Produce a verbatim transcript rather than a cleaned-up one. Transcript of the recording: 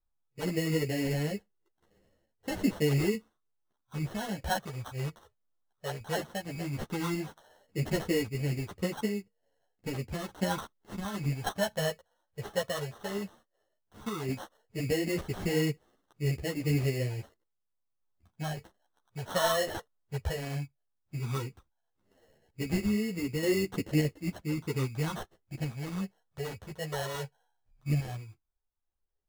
Hey, hey, hey, hey, hey. Happy Steve. You kind of talking to me. And the first time I hear you, Steve, because you're going to get pictured, because the podcast telling you to step out, to step out in faith, courage, and boldness to share your integrity with others. Like, your size, your pain, your weight. The video, the day to connect each week with a guest, because really, they are people that matter, you know.